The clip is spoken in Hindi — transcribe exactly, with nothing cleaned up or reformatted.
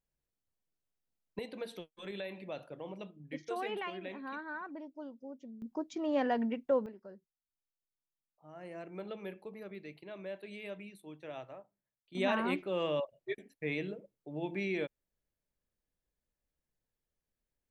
नहीं, तो मैं स्टोरी लाइन की बात कर रहा हूँ, मतलब ditto story same story line, line हाँ की। हाँ बिल्कुल, कुछ कुछ नहीं अलग, डिट्टो बिल्कुल। हाँ यार, मतलब मेरे को भी अभी देखी ना, मैं तो ये अभी सोच रहा था कि यार हाँ। एक फिफ्थ फेल, वो भी